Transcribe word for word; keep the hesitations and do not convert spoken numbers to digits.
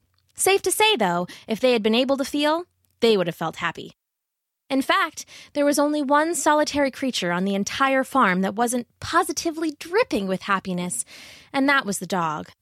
Safe to say, though, if they had been able to feel, they would have felt happy. In fact, there was only one solitary creature on the entire farm that wasn't positively dripping with happiness, and that was the dog.